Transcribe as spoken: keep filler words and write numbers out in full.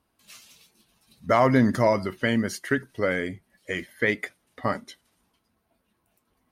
Bowden called the famous trick play a "fake punt".